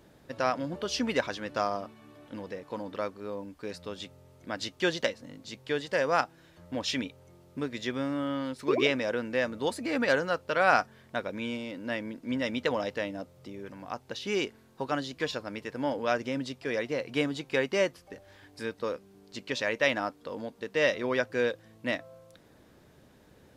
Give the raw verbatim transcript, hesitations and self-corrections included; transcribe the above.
もう本当趣味で始めたので、このドラゴンクエスト実、まあ、実況自体ですね。実況自体はもう趣味。僕自分すごいゲームやるんで、どうせゲームやるんだったらなんかみんなみんなに見てもらいたいなっていうのもあったし、他の実況者さん見てても、うわゲーム実況やりてゲーム実況やりてっつってずっと実況者やりたいなと思ってて、ようやくね